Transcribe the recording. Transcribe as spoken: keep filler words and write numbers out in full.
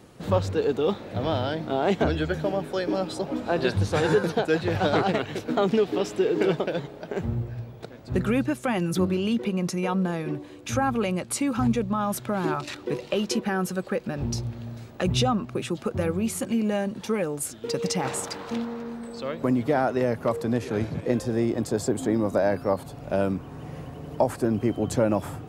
Fast at the door. Am I? Aye. When did you become a flight master? I just decided. Did you? Aye. I'm no fast at the door. The group of friends will be leaping into the unknown, travelling at two hundred miles per hour with eighty pounds of equipment. A jump which will put their recently learnt drills to the test. Sorry? When you get out of the aircraft initially, into the, into the slipstream of the aircraft, um, often people turn off